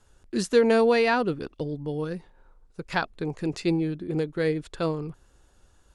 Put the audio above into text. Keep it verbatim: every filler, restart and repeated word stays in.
"Is there no way out of it, old boy?" the captain continued in a grave tone.